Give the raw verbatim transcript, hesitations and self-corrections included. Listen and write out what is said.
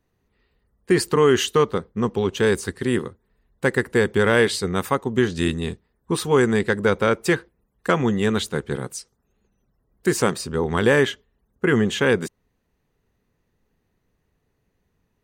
Ты строишь что-то, но получается криво, так как ты опираешься на фак-убеждения, усвоенные когда-то от тех, кому не на что опираться. Ты сам себя умаляешь, преуменьшая достижения.